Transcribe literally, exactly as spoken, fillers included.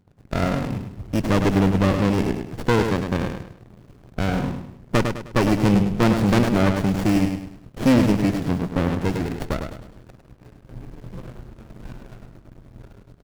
Um, he probably didn't about many exposed like that. Um, but, but you can run some benchmarks and see huge increases in performance as you would expect.